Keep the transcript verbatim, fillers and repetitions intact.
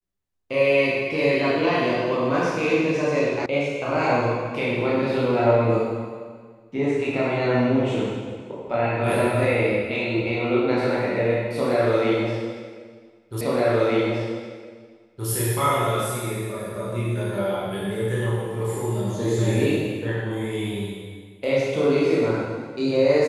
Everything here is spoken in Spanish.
Eh, que la playa, por más que entres a hacer, es raro que encuentres un lugar hondo. Tienes que caminar mucho para Vale. encontrarte en, en un lu- una zona que te dé sobre las rodillas. Sobre las rodillas. Lo separo así, espalda, la pendiente no es muy profunda, Sí, muy, sí. es muy, Es chulísima. Y es